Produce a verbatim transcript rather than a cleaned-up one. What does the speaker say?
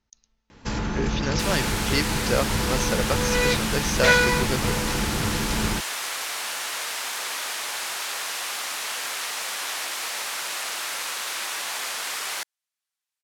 Le financement est bouclé plus tard grâce à la participation d'A X A et Coca-Cola.